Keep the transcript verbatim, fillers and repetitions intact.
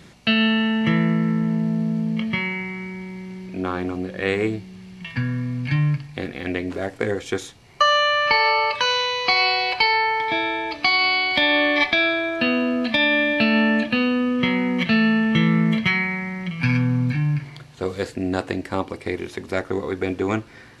nine on the A, and ending back there. It's just so it's nothing complicated. It's exactly what we've been doing.